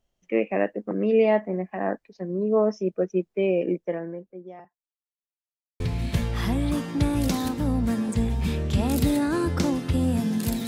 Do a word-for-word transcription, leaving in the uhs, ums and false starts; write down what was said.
que dejar a tu familia, te dejar a tus amigos y pues irte literalmente ya.